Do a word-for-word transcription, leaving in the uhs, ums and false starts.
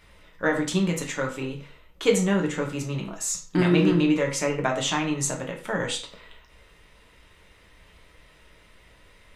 or every team gets a trophy, kids know the trophy is meaningless. You know, mm-hmm. maybe maybe they're excited about the shininess of it at first.